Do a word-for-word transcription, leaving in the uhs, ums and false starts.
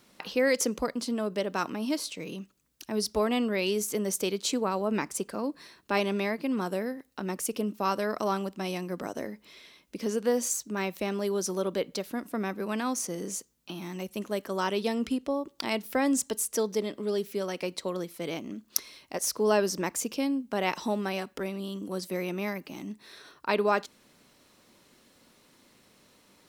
Here, it's important to know a bit about my history. I was born and raised in the state of Chihuahua, Mexico, by an American mother, a Mexican father, along with my younger brother. Because of this, my family was a little bit different from everyone else's, and I think like a lot of young people, I had friends but still didn't really feel like I totally fit in. At school, I was Mexican, but at home, my upbringing was very American. I'd watch